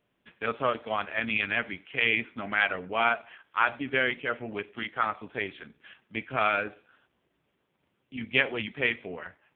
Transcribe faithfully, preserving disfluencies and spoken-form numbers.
They'll talk on any and every case, no matter what. I'd be very careful with free consultation because you get what you pay for.